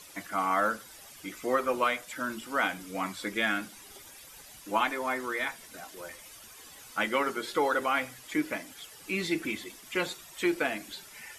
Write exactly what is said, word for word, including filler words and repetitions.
a car before the light turns red once again. Why do I react that way? I go to the store to buy two things. Easy peasy, just two things.